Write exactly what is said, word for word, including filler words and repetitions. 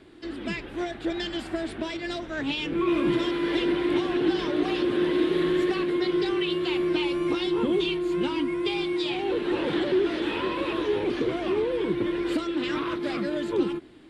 Back for a tremendous first bite and overhand. Jump and, oh no, wait. Scotsman, don't eat that bagpipe. It's not dead yet. Somehow McGregor is caught.